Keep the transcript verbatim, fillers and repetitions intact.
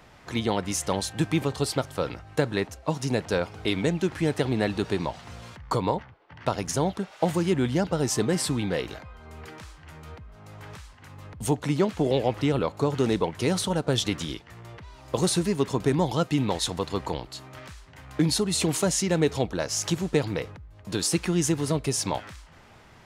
Client à distance depuis votre smartphone, tablette, ordinateur et même depuis un terminal de paiement. Comment? Par exemple, envoyez le lien par S M S ou email. Vos clients pourront remplir leurs coordonnées bancaires sur la page dédiée. Recevez votre paiement rapidement sur votre compte. Une solution facile à mettre en place qui vous permet de sécuriser vos encaissements,